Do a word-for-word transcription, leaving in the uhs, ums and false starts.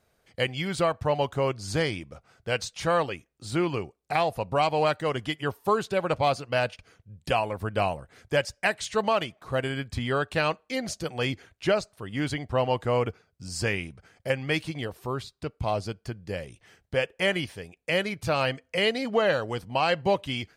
and use our promo code ZABE. That's Charlie, Zulu, Alpha, Bravo, Echo to get your first ever deposit matched dollar for dollar. That's extra money credited to your account instantly just for using promo code ZABE and making your first deposit today. Bet anything, anytime, anywhere with MyBookie